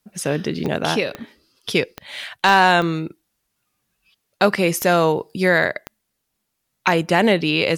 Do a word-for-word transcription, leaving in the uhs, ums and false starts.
episode. Did you know that? Cute. Cute. Um, okay, so your identity is